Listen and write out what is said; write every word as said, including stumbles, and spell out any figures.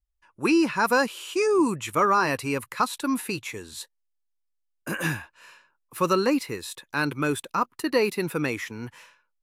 We have a huge variety of custom features. For the latest and most up-to-date information,